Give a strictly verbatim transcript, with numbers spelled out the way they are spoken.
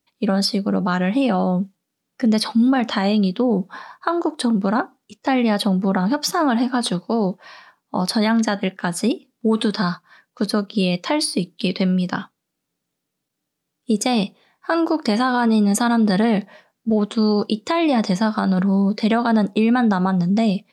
이런 식으로 말을 해요. 근데 정말 다행히도 한국 정부랑 이탈리아 정부랑 협상을 해 가지고 어 전향자들까지 모두 다 구조기에 탈 수 있게 됩니다. 이제 한국 대사관에 있는 사람들을 모두 이탈리아 대사관으로 데려가는 일만 남았는데